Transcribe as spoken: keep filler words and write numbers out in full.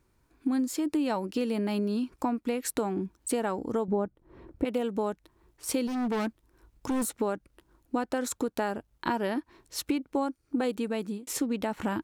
मोनसे दैयाव गेलेनायनि कमप्लेक्स दं जेराव रबट, pedal boat, ceiling ब'ट, cruise ब'ट, water scooter आरो स्पिड ब'ट बायदि बायदि सुबिदाफ्रा